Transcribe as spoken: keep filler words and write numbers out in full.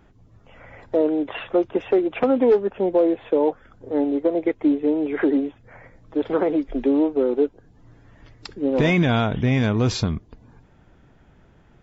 And like you say, you're trying to do everything by yourself, and you're going to get these injuries. There's nothing you can do about it. You know? Dana, Dana, listen.